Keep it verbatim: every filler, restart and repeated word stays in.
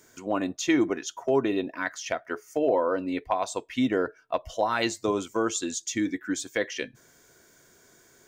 one and two, but it's quoted in Acts chapter four, and the Apostle Peter applies those verses to the crucifixion.